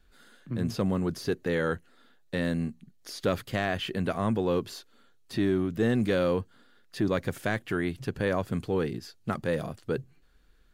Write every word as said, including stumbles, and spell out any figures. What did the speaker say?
Mm-hmm. And someone would sit there and stuff cash into envelopes to then go to like a factory to pay off employees. Not pay off, but